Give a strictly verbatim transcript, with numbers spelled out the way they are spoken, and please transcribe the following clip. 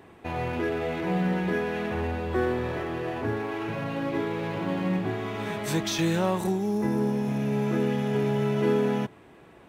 וכשהרוח